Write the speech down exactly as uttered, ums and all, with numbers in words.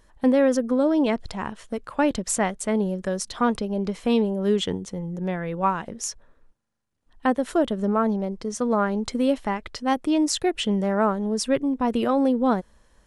and there is a glowing epitaph that quite upsets any of those taunting and defaming allusions in The Merry Wives. At the foot of the monument is a line to the effect that the inscription thereon was written by the only one